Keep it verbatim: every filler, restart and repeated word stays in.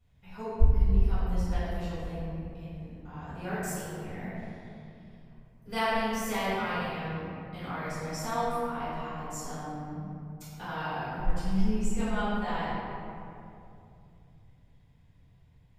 I hope can become this beneficial in in uh, the art scene here. That being said, I am an artist myself. I've had some uh, opportunities come up that